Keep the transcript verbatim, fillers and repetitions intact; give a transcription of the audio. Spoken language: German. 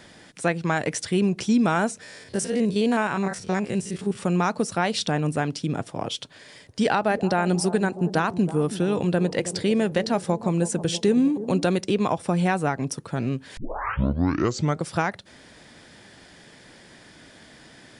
sage ich mal, extremen Klimas. Das wird in Jena am Max-Planck-Institut von Markus Reichstein und seinem Team erforscht. Die arbeiten da an einem sogenannten Datenwürfel, um damit extreme Wettervorkommnisse bestimmen und damit eben auch vorhersagen zu können. Erstmal gefragt,